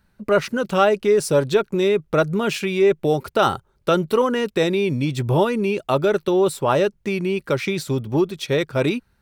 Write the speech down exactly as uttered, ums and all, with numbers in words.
પ્રશ્ન થાય કે સર્જકને પદ્મશ્રીએ પોખતાં, તંત્રોને તેની નિજભોંયની અગર તો સ્વાયત્તિની કશી સુધબુધ છે ખરી ?.